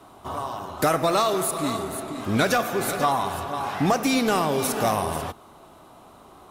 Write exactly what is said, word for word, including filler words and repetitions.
Karbala उसकी, Najaf उसका, Medina उसका।